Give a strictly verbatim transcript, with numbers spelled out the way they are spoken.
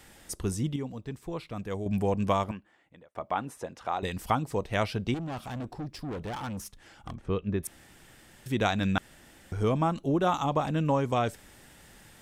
das Präsidium und den Vorstand erhoben worden waren. In der Verbandszentrale in Frankfurt herrsche demnach eine Kultur der Angst. Am vierten Dezember wieder eine Hörmann oder aber eine Neuwahl